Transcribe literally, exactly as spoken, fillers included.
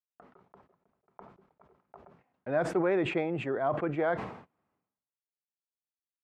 And that's the way to change your output jack